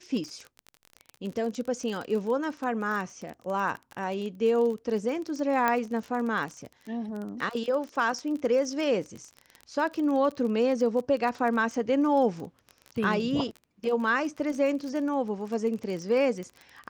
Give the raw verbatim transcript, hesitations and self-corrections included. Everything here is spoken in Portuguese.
difícil. Então, tipo assim, ó, eu vou na farmácia lá, aí deu trezentos reais na farmácia. Uhum. Aí eu faço em três vezes. Só que no outro mês eu vou pegar a farmácia de novo. Sim. Aí deu mais trezentos de novo, eu vou fazer em três vezes.